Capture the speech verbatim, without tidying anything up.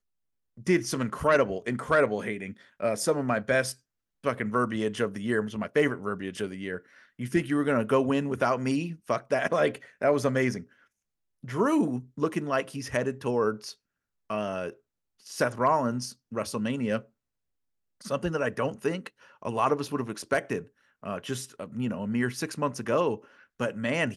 did some incredible, incredible hating. Uh, some of my best fucking verbiage of the year. Some of my favorite verbiage of the year. You think you were going to go win without me? Fuck that. Like, that was amazing. Drew looking like he's headed towards uh, Seth Rollins WrestleMania. Something that I don't think a lot of us would have expected uh, just, uh, you know, a mere six months ago. But man,